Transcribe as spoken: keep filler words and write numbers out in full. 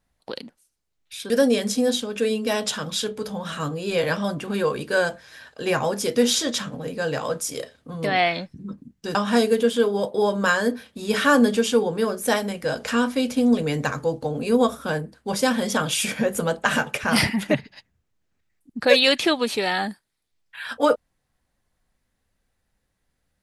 贵的。是的。觉得年轻的时候就应该尝试不同行业，然后你就会有一个了解，对市场的一个了解。嗯，对，对。然后还有一个就是我我蛮遗憾的，就是我没有在那个咖啡厅里面打过工，因为我很我现在很想学怎么打咖啡。可以 YouTube 学啊。我